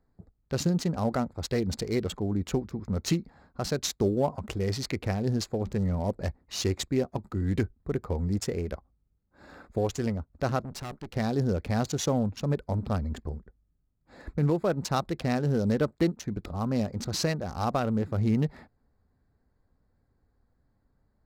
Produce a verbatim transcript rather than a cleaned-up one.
der siden sin afgang fra Statens Teaterskole i to tusind og ti har sat store og klassiske kærlighedsforestillinger op af Shakespeare og Goethe på Det Kongelige Teater. Forestillinger, der har den tabte kærlighed og kærestesorgen som et omdrejningspunkt. Men hvorfor er den tabte kærlighed og netop den type dramaer interessant at arbejde med for hende,